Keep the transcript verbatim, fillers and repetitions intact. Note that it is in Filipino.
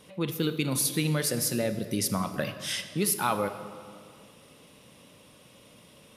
with Filipino streamers and celebrities mga pre. Use our